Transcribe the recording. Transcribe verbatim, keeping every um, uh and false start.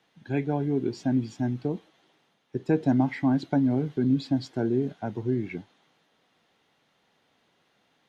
Gregorio de San Vicento était un marchand espagnol venu s'installer à Bruges.